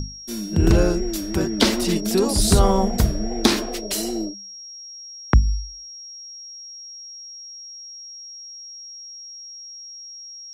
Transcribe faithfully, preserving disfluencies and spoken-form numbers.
Le petit ourson.